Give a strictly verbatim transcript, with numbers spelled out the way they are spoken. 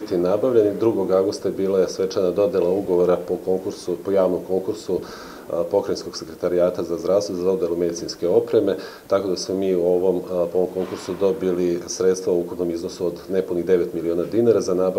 nabavljeni. drugog avgusta je bila svečana dodela ugovora po konkursu, po javnom konkursu Pokrajinskog sekretarijata za zdravstvo za dodelu medicinske opreme, tako da smo mi u ovom, po ovom konkursu dobili sredstva u ukupnom iznosu od nepunih devet miliona dinara za nabavu